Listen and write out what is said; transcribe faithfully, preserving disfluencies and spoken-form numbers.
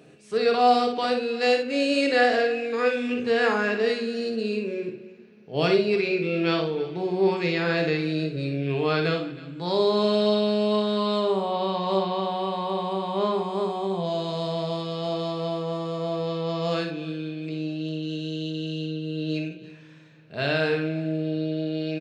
صراط الذين أنعمت عليهم غير المغضوب عليهم ولا الضالين. آمين.